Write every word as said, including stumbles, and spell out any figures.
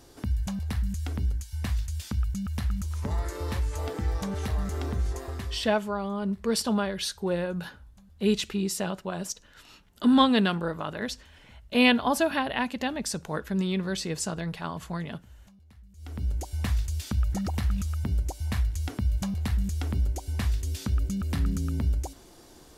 Chevron, Bristol-Myers Squibb, H P, Southwest, among a number of others, and also had academic support from the University of Southern California.